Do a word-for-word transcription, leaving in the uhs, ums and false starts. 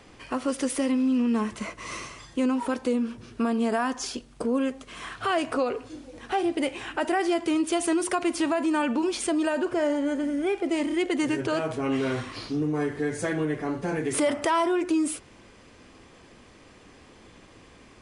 A fost o seară minunată. E un om foarte manierat și cult. Hai, Cole, hai repede, atrage atenția să nu scape ceva din album și să mi-l aducă repede, repede de tot. Da, doamnă, numai că Simon e cam tare de... Sertarul din...